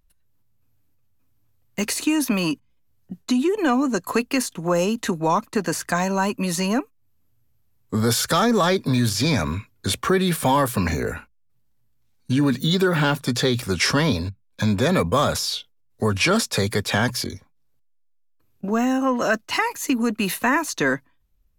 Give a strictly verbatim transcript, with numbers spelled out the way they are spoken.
Excuse me, do you know the quickest way to walk to the Skylight Museum? The Skylight Museum is pretty far from here. You would either have to take the train and then a bus, or just take a taxi. Well, a taxi would be faster,